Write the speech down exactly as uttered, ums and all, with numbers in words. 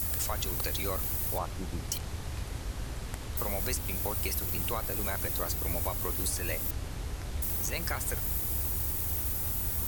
face ulterior o achiziție. Promovezi prin podcasturi din toată lumea pentru a-ți promova produsele. Zencastr